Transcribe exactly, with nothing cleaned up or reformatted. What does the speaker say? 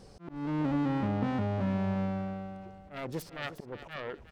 Uh, just an active part.